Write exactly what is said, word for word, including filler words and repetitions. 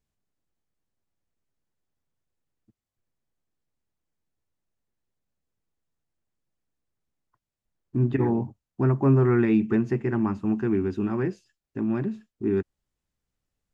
Yo, bueno, cuando lo leí pensé que era más como que vives una vez, te mueres, vives.